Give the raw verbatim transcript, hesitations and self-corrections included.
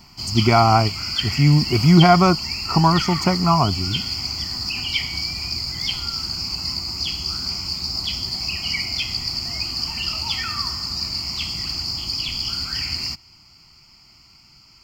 the guy. If you if you have a commercial technology,